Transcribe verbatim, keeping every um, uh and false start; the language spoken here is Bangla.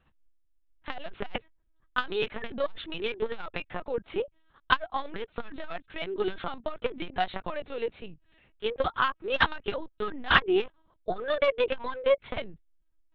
হ্যালো স্যার, আমি এখানে দশ মিনিট ধরে অপেক্ষা করছি আর অমৃতসর যাওয়ার ট্রেনগুলো সম্পর্কে জিজ্ঞাসা করে চলেছি, কিন্তু আপনি আমাকে উত্তর না দিয়ে অন্যদের দিকে মন দিচ্ছেন।